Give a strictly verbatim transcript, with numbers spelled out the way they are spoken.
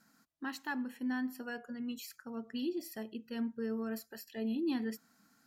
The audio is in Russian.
Масштабы финансово-экономического кризиса и темпы его распространения заставляют